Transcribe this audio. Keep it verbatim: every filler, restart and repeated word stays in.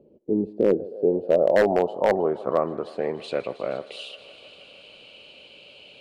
Instead, since I almost always run the same set of apps,